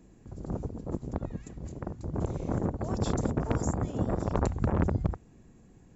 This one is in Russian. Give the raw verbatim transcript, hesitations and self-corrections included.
очень вкусный